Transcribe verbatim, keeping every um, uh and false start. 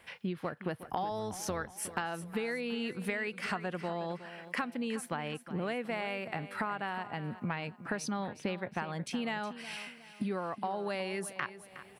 You've worked with all sorts of very, very covetable companies like Loewe and Prada and my personal favorite, Valentino. You're always at